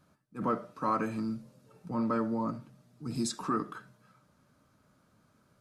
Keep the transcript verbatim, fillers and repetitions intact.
The boy prodded him one by one with his crook.